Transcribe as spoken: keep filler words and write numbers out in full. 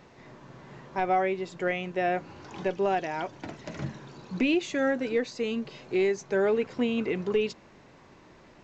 I've already just drained the, the blood out. Be sure that your sink is thoroughly cleaned and bleached.